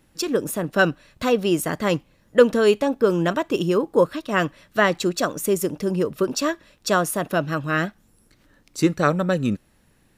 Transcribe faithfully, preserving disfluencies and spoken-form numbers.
chất lượng sản phẩm thay vì giá thành, đồng thời tăng cường nắm bắt thị hiếu của khách hàng và chú trọng xây dựng thương hiệu vững chắc cho sản phẩm hàng hóa. Chiến thắng năm hai nghìn